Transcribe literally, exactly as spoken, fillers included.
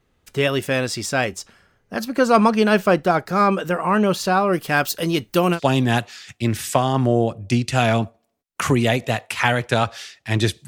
daily fantasy sites. That's because on monkey knife fight dot com, there are no salary caps and you don't explain that in far more detail, create that character and just